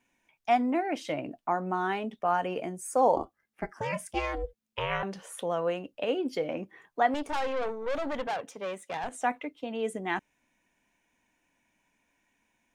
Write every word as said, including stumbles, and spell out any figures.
and nourishing our mind, body, and soul for clear skin and slowing aging. Let me tell you a little bit about today's guest. Doctor Kinney is a natural